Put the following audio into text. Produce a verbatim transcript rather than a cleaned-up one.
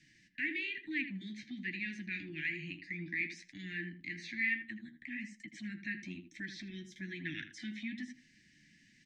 I made like multiple videos about why I hate green grapes on Instagram, and like, guys, it's not that deep. First of all, it's really not. So if you just